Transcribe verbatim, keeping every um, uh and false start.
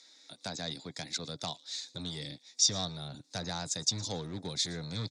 大家也会感受得到。那么也希望呢，大家在今后如果是没有